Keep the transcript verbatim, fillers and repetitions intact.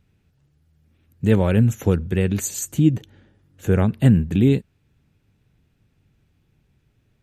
Det var en forberedelsestid før han endelig